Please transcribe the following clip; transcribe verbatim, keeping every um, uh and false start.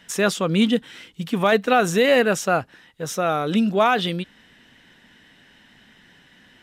acesso à mídia e que vai trazer essa, essa linguagem